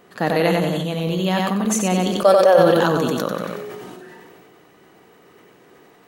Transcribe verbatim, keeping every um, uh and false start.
Carreras de Ingeniería Comercial y Contador Auditor.